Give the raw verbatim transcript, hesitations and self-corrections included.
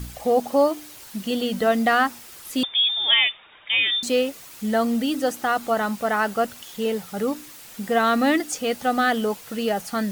खोखो, गिल्ली डन्डा, सिन्चे, लङ्दी जस्ता परम्परागत खेलहरू ग्रामीण क्षेत्रमा लोकप्रिय छन्।